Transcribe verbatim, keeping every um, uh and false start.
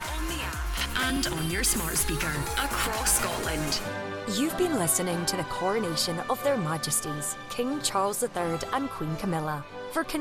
On the app and on your smart speaker across Scotland. You've been listening to the coronation of Their Majesties, King Charles the Third and Queen Camilla. For